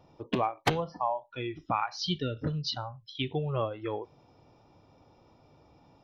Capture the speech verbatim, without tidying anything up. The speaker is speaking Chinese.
短波槽给法系的增强提供了有